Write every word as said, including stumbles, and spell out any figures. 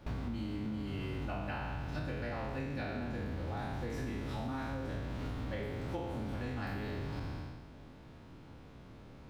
มีมีลำดับถ้าเกิดไปเอาเต้นกันมันจะเหมือนกับว่าไปสนิทกับเขามากก็จะไปควบคุมเขาได้ไหม